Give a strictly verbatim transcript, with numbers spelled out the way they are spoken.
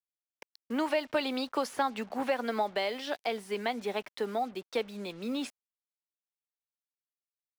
Nouvelle polémique au sein du gouvernement belge. Elles émanent directement des cabinets ministériels.